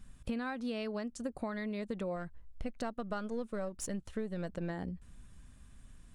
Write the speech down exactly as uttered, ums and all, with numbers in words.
Thénardier went to the corner near the door, picked up a bundle of ropes and threw them at the men.